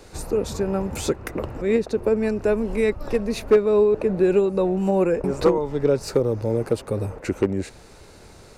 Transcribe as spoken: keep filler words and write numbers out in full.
Strasznie nam przykro. Jeszcze pamiętam, jak kiedyś śpiewał, kiedy runął mury. Nie zdołał wygrać z chorobą, jaka szkoda. Przychodnisz